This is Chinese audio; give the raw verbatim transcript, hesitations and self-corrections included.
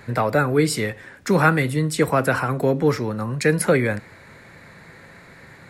导弹威胁，驻韩美军计划在韩国部署能侦测员。